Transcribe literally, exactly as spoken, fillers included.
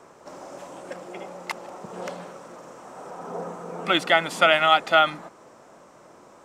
Blues game this Saturday night. Um,